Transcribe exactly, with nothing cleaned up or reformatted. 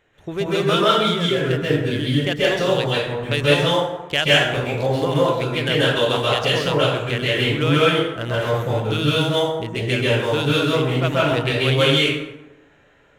Trouver des demain midi à l'hôtel de Lille, quatorze ont répondu présent, quatre comme grand moment week-end à bord d'embarcation la rue Calais Boulogne, un enfant de deux ans, mais également deux hommes et une femme ont été noyés.